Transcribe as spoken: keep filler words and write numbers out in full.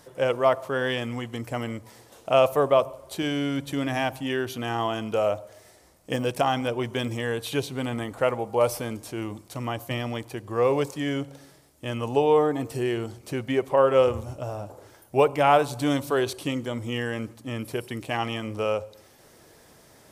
at Rock Prairie, and we've been coming uh, for about two, two and a half years now, and uh, in the time that we've been here, it's just been an incredible blessing to, to my family to grow with you in the Lord and to, to be a part of uh, what God is doing for His kingdom here in, in Tipton County and the